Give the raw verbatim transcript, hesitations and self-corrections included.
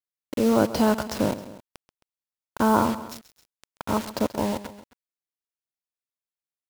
You attacked her, after all.